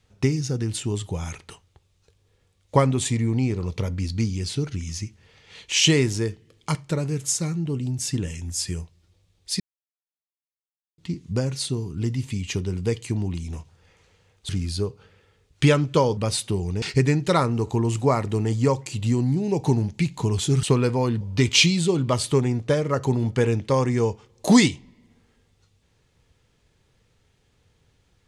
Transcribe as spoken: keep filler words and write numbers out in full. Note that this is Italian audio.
attesa del suo sguardo. Quando si riunirono tra bisbigli e sorrisi, scese attraversandoli in silenzio. Si verso l'edificio del vecchio mulino. Sorriso, piantò il bastone ed entrando con lo sguardo negli occhi di ognuno con un piccolo sorriso sollevò il deciso il bastone in terra con un perentorio «Qui!».